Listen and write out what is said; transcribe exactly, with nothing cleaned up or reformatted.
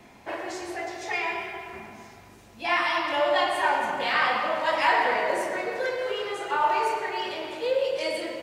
Because she's such a tramp. Yeah, I know that sounds bad, but whatever. The Springflip Queen is always pretty, and Katie isn't